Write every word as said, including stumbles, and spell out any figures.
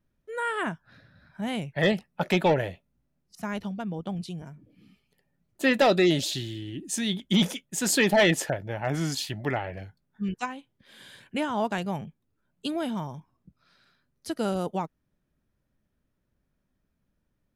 那，哎哎啊，结果嘞，三个同伴没动静啊。这到底是是一一是睡太沉了，还是醒不来了？唔知。你好，我跟你讲，因为哈，这个哇。